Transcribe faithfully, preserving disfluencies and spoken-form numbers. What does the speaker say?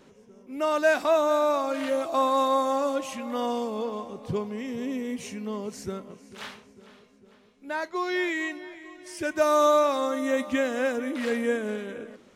ناله های آشنا تو میشناسم، نگویین صدای گریه